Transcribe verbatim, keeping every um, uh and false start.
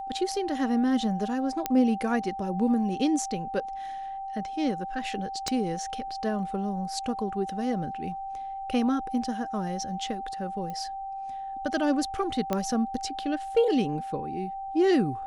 but you seem to have imagined that I was not merely guided by womanly instinct, but—" and here the passionate tears, kept down for long, struggled with vehemently, came up into her eyes and choked her voice. "But that I was prompted by some particular feeling for you. You!